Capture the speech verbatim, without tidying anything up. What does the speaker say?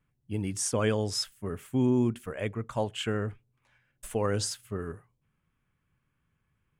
You need soils for food, for agriculture, forests for